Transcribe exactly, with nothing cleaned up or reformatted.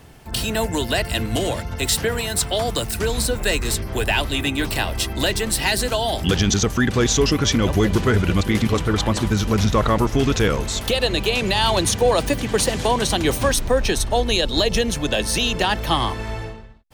Keno Roulette, and more. Experience all the thrills of Vegas without leaving your couch. Legends has it all. Legends is a free-to-play social casino. Void where prohibited. Must be eighteen plus. Play responsibly. Visit legends dot com for full details. Get in the game now and score a fifty percent bonus on your first purchase only at legends with a Z dot com.